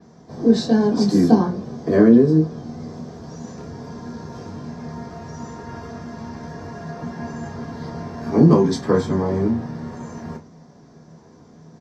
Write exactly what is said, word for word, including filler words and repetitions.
Rashaan, I'm Steve. sorry. Aaron, is it? I don't know this person right here.